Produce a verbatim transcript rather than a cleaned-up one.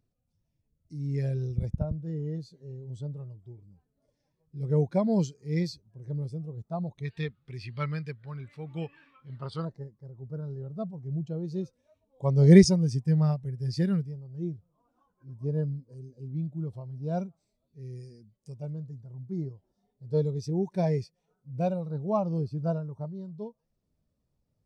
y el restante es eh, un centro nocturno. Lo que buscamos es, por ejemplo, el centro que estamos, que este principalmente pone el foco en personas que, que recuperan la libertad, porque muchas veces cuando egresan del sistema penitenciario no tienen dónde ir y tienen el, el vínculo familiar eh, totalmente interrumpido. Entonces lo que se busca es dar el resguardo, es decir, dar alojamiento,